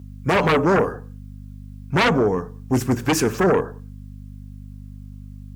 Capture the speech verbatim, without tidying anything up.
Not my war. My war was with Visser four.